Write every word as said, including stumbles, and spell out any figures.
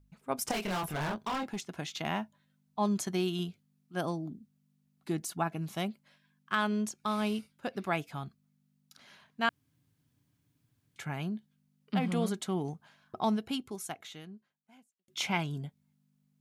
Rob's taken Arthur out. I push the pushchair onto the little goods wagon thing, and I put the brake on. Now, train, no mm-hmm. doors at all. On the people section, there's a chain.